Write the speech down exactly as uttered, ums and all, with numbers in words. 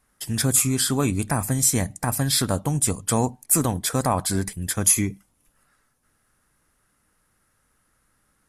停车区是位于大分县大分市的东九州自动车道之停车区。